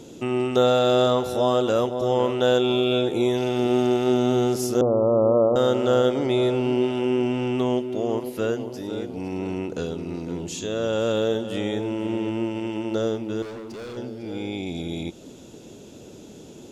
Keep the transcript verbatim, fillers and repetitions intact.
إنا خلقنا الإنسان من نطفة أمشاج نبتليه